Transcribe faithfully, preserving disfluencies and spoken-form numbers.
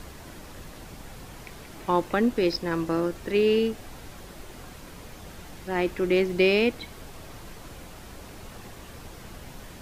Open page number three. Write today's date.